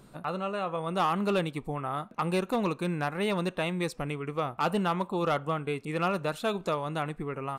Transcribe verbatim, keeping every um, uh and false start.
அதனால அவ வந்து ஆண்கள் அணிக்கு போனா அங்க இருக்கவங்களுக்கு நிறைய வந்து டைம் வேஸ்ட் பண்ணி விடுவா. அது நமக்கு ஒரு அட்வான்டேஜ். இதனால தர்ஷா குப்தாவை வந்து அனுப்பி விடலாம்